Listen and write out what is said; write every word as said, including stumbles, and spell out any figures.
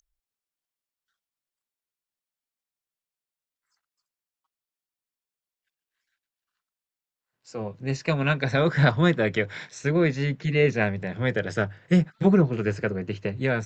そう。で、しかもなんかさ、僕が褒めたわけよ。すごい字綺麗じゃんみたいな褒めたらさ、え、僕のことですかとか言ってきて、いや、